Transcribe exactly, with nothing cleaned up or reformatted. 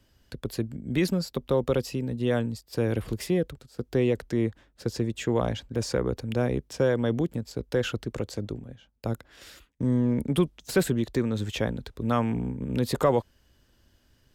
Типу, це бізнес, тобто операційна діяльність, це рефлексія, тобто це те, як ти все це відчуваєш для себе. Там, да? І це майбутнє, це те, що ти про це думаєш. Так? Тут все суб'єктивно, звичайно. Типу, нам не цікаво,